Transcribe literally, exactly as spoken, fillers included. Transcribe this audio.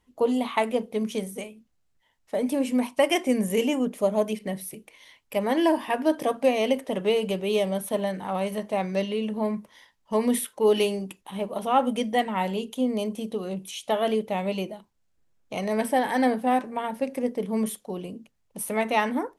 كل حاجة بتمشي ازاي. فانتي مش محتاجة تنزلي وتفرهدي في نفسك. كمان لو حابة تربي عيالك تربية ايجابية مثلا، او عايزة تعملي لهم هوم سكولينج، هيبقى صعب جدا عليكي ان انتي تبقي بتشتغلي وتعملي ده. يعني مثلا انا مفع- مع فكرة الهوم سكولينج. سمعتي عنها؟